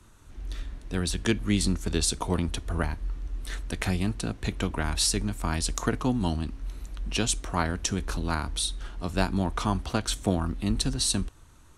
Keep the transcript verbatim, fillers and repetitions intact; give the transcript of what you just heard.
There is a good reason for this according to Peratt. The Kayenta pictograph signifies a critical moment just prior to a collapse of that more complex form into the simple